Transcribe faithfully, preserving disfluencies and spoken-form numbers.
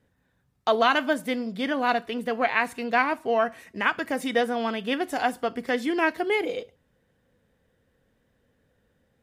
A lot of us didn't get a lot of things that we're asking God for, not because he doesn't want to give it to us, but because you're not committed.